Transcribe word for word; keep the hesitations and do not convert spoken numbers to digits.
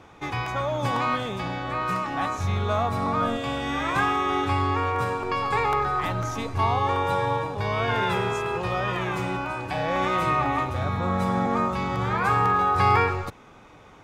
told me that she loved me, and she always played a level.